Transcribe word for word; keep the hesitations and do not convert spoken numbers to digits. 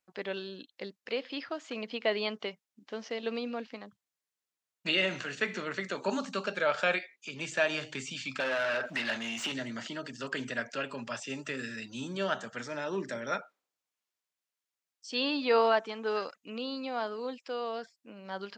pero el, el prefijo significa diente, entonces es lo mismo al final. Bien, perfecto, perfecto. ¿Cómo te toca trabajar en esa área específica de la medicina? Me imagino que te toca interactuar con pacientes desde niño hasta persona adulta, ¿verdad? Sí, yo atiendo niños, adultos, mm, adultos